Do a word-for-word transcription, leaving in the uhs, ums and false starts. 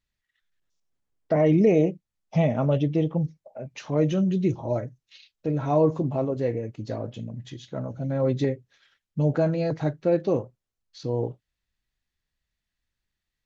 তাইলে হ্যাঁ, আমরা যদি এরকম আহ, ছয় জন যদি হয়, তাহলে হাওর খুব ভালো জায়গা আর কি যাওয়ার জন্য, বুঝছিস? কারণ ওখানে ওই যে নৌকা নিয়ে থাকতে হয় তো। সো